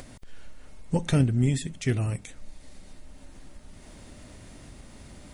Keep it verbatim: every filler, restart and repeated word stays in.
What kind of music do you like?